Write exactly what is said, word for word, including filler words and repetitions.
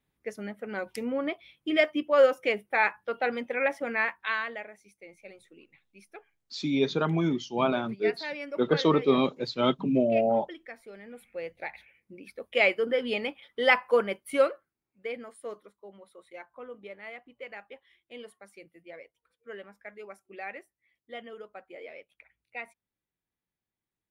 que es una enfermedad autoinmune, y la tipo dos, que está totalmente relacionada a la resistencia a la insulina. ¿Listo? Sí, eso era muy usual antes. Creo que sobre todo eso era como... ¿Qué complicaciones nos puede traer? ¿Listo? Que ahí es donde viene la conexión de nosotros como Sociedad Colombiana de Apiterapia en los pacientes diabéticos. Problemas cardiovasculares, la neuropatía diabética. Casi